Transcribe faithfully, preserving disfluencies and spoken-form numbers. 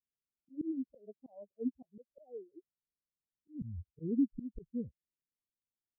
cleaning protocols in public areas. eighty-two percent.